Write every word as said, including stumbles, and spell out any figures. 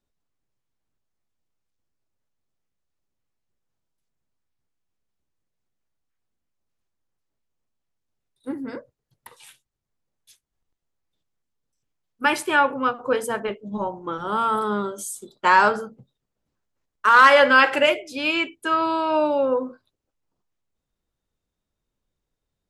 Uhum. Mas tem alguma coisa a ver com romance e tal? Ai, eu não acredito!